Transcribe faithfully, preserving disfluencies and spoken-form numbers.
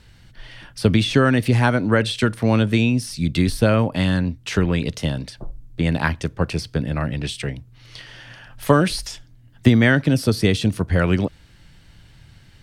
So be sure, and if you haven't registered for one of these, you do so and truly attend. Be an active participant in our industry. First, the American Association for Paralegal